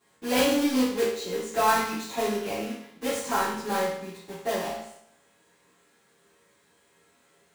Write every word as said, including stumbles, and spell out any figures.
Laden with riches, Guy reached home again, this time to marry the beautiful Phyllis.